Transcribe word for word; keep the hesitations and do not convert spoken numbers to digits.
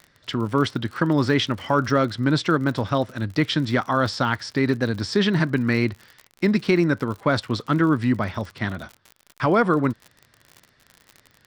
To reverse the decriminalization of hard drugs, Minister of Mental Health and Addictions Ya'ara Saks stated that a decision had been made, indicating that the request was under review by Health Canada. However, when